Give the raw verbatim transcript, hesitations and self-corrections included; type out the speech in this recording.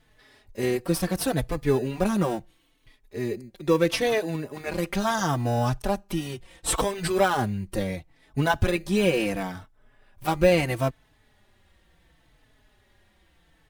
Eh, questa canzone è proprio un brano eh, dove c'è un, un reclamo a tratti scongiurante, una preghiera. Va bene, va